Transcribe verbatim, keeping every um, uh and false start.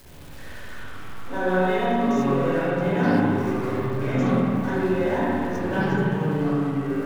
La darrera funció de l'antena és alliberar el trànsit públic.